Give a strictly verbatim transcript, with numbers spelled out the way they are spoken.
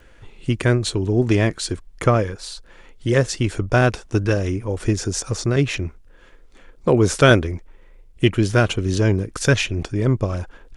He cancelled all the acts of Caius, yet he forbade the day of his assassination. Notwithstanding, it was that of his own accession to the empire